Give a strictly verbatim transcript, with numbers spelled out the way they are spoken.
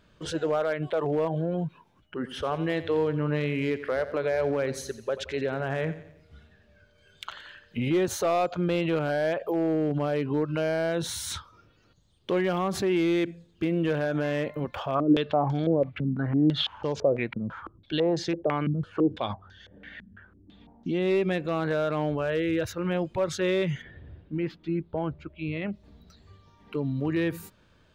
से दोबारा इंटर हुआ हूँ तो सामने तो इन्होंने ये ट्रैप लगाया हुआ है, इससे बच के जाना है। ये साथ में जो है, ओ माय गुडनेस, तो यहाँ से ये पिन जो है मैं उठा लेता हूँ। अब चलते हैं सोफ़ा की तरफ। Place it on the sofa. ये मैं कहाँ जा रहा हूँ भाई, असल में ऊपर से मिस्टी पहुँच चुकी हैं तो मुझे